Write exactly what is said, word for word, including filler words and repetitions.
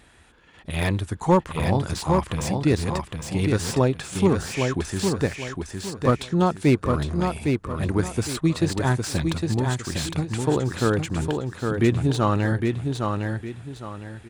And the corporal, as often as he did it, gave a slight flourish with his stick, but not vaporingly, and with the sweetest accent of most respectful encouragement, bid his honor, bid his honor, bid his honor.